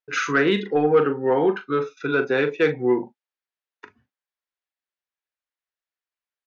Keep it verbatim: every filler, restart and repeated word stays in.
the trade over the road with Philadelphia grew.